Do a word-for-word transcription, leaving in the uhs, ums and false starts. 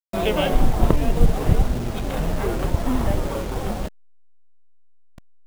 Okay, bye.